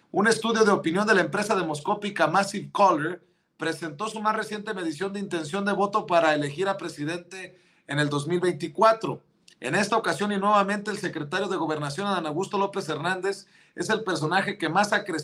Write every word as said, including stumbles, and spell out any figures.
Un estudio de opinión de la empresa demoscópica Massive Caller presentó su más reciente medición de intención de voto para elegir a presidente en el dos mil veinticuatro. En esta ocasión y nuevamente el secretario de Gobernación, Adán Augusto López Hernández, es el personaje que más ha crecido